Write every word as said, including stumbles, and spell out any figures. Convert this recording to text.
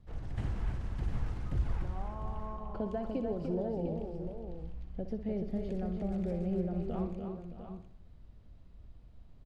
Cause that kid was low. You have to pay attention. I'm throwing grenades. I'm throwing.